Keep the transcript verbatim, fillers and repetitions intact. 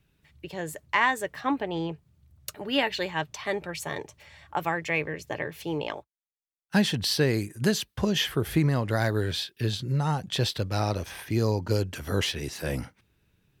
because as a company, we actually have ten percent of our drivers that are female. I should say this push for female drivers is not just about a feel-good diversity thing.